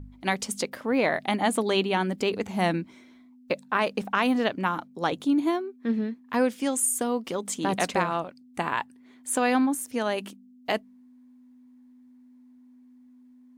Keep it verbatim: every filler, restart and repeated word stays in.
an artistic career. And as a lady on the date with him, if I, if I ended up not liking him, mm-hmm. I would feel so guilty That's about true. that. So I almost feel like at